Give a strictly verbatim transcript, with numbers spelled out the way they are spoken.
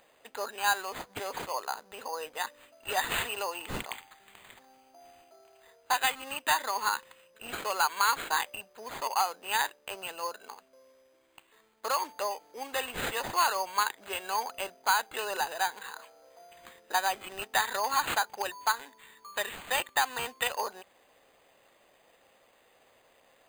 tornearlos yo sola, dijo ella, y así lo hizo. La gallinita roja hizo la masa y puso a hornear en el horno. Pronto, un delicioso aroma llenó el patio de la granja. La gallinita roja sacó el pan perfectamente horneado